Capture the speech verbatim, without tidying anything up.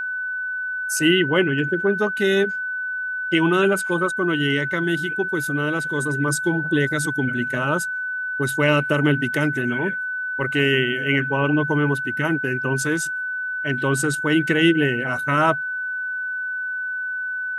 Sí, bueno, yo te cuento que, que una de las cosas cuando llegué acá a México, pues una de las cosas más complejas o complicadas, pues fue adaptarme al picante, ¿no? Porque en Ecuador no comemos picante, entonces, entonces fue increíble. Ajá,